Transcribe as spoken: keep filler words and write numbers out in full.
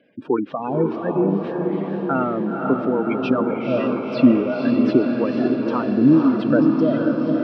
forty-five, I think, um, before we jump ahead to, uh, to what at the time the movie was present day.